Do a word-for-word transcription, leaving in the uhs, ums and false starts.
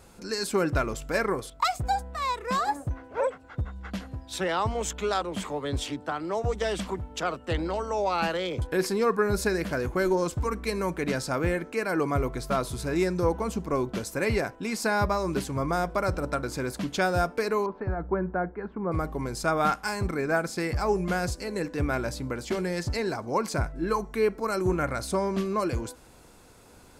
Le suelta a los perros. ¿Estos perros? Seamos claros, jovencita, no voy a escucharte, no lo haré. El señor Burns se deja de juegos porque no quería saber qué era lo malo que estaba sucediendo con su producto estrella. Lisa va donde su mamá para tratar de ser escuchada, pero se da cuenta que su mamá comenzaba a enredarse aún más en el tema de las inversiones en la bolsa, lo que por alguna razón no le gusta.